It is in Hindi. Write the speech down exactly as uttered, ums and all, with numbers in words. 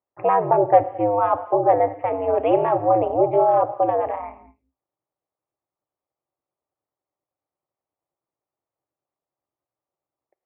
क्लास बंक करती हूँ, आपको गलत फहमी हो रही है, मैं वो नहीं हूँ जो आपको लग रहा है।